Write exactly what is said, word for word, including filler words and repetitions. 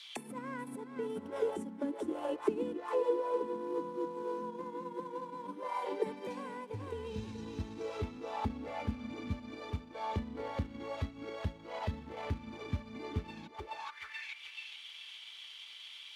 Sasabik sa pag-ibig ko ay magdadating.